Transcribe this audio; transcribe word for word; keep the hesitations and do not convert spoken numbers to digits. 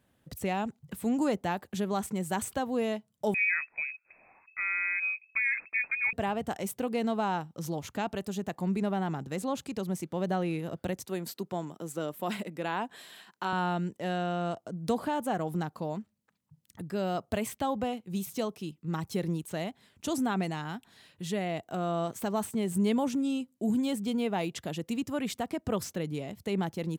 funguje tak, že vlastne zastavuje o... práve tá estrogénová zložka, pretože tá kombinovaná má dve zložky, to sme si povedali pred tvojim vstupom z foie gras a e, dochádza rovnako k prestavbe výstelky maternice, čo znamená, že e, sa vlastne znemožní uhniezdenie vajíčka, že ty vytvoríš také prostredie v tej maternici,